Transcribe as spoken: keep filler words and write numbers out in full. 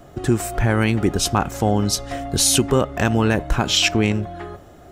Bluetooth pairing with the smartphones, the Super AMOLED touchscreen,